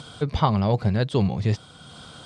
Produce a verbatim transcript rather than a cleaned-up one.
会胖，然后可能在做某些